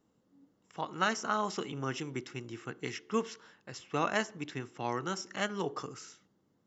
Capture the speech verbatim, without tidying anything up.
fault lines are also emerging between different age groups as well as between foreigners and locals